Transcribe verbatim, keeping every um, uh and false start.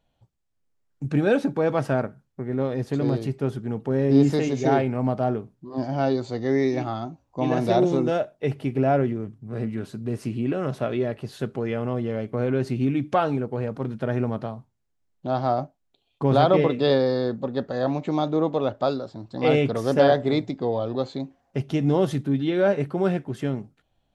Primero se puede pasar, porque lo- eso es lo más Sí, chistoso, que uno puede sí, sí, irse sí, y, ay, sí. no matarlo. Ajá, yo sé que vi, Y, ajá, y la comandar su... segunda es que, claro, yo, pues, yo de sigilo no sabía que eso se podía o no llegar y cogerlo de sigilo y ¡pam! Y lo cogía por detrás y lo mataba. Ajá. Cosa Claro, que, porque, porque pega mucho más duro por la espalda, si no estoy mal. Creo que pega exacto. crítico o algo así. Es que no, si tú llegas, es como ejecución.